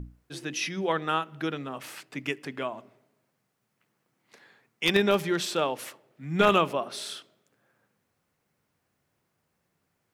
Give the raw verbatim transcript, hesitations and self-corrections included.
is that you are not good enough to get to God. In and of yourself, none of us